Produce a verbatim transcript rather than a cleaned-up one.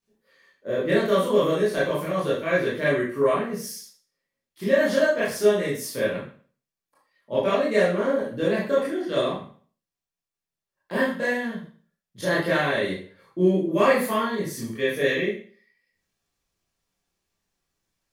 Heu, bien entendu, on va revenir sur la conférence de presse de Carey Price, qui laisse jamais personne indifférent. On parlait également de la coqueluche de l'or. Amber Jackay ou Wi-Fi, si vous préférez.